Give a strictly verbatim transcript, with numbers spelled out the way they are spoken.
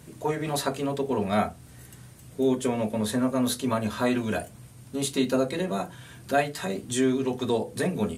小指の先のところが包丁のこの背中の隙間に入るぐらいにしていただければ、だいたいじゅうろくどぜん後に